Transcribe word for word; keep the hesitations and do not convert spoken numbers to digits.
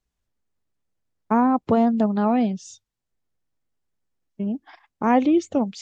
Ah, pueden de una vez. ¿Sí? Ah, listo.